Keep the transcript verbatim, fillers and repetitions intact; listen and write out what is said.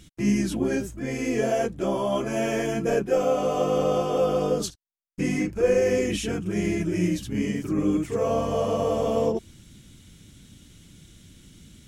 He's with me at dawn and at dusk. He patiently leads me through trouble.